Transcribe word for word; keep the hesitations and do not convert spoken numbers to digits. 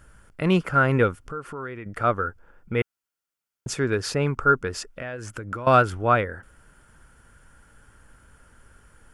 Any kind of perforated cover may answer the same purpose as the gauze wire.